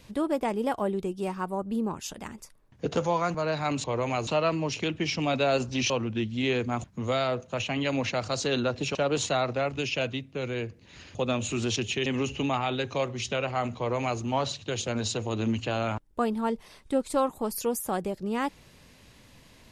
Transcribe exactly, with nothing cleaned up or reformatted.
دو به دلیل آلودگی هوا بیمار شدند. اتفاقا برای همسارام از سرم مشکل پیش اومده از دیش آلودگی من و قشنگ مشخص علتش شب سردرد شدید داره. خودم سوزش چشم. امروز تو محل کار بیشتر همکارام از ماسک داشتن استفاده میکردن. با این حال دکتر خسرو صادق نیت